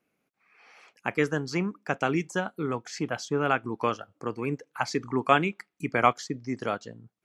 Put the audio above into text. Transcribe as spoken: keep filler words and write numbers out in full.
Aquest enzim catalitza l'oxidació de la glucosa, produint àcid glucònic i peròxid d'hidrogen.